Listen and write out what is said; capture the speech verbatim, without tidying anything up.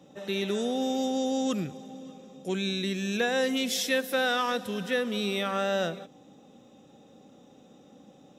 يعقلون قل لله الشفاعة جميعا